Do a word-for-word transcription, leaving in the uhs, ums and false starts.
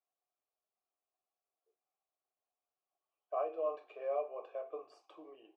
I don't care what happens to me.